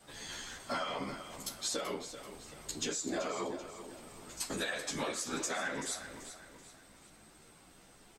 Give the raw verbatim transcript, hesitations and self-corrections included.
Um, so just know that most of the times